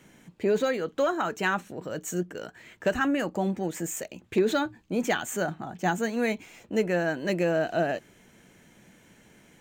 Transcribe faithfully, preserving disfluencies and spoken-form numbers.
比如说有多少家符合资格，可他没有公布是谁。比如说你假设哈，假设因为那个那个呃